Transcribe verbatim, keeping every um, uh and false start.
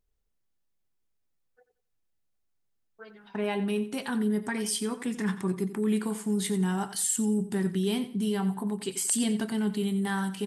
Bueno, realmente a mí me pareció que el transporte público funcionaba súper bien, digamos como que siento que no tienen nada que